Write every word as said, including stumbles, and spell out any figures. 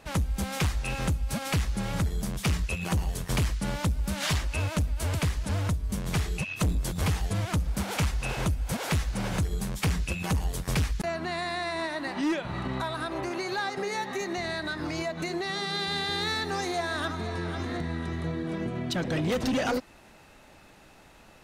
caggal yettude Allah